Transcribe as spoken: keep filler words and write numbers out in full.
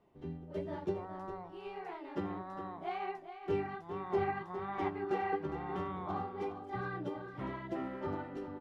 With a here and a there, here, there, everywhere. Old MacDonald had a farm.